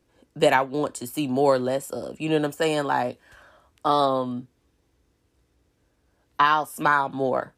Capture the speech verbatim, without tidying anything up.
that I want to see more or less of. You know what I'm saying? Like, um, I'll smile more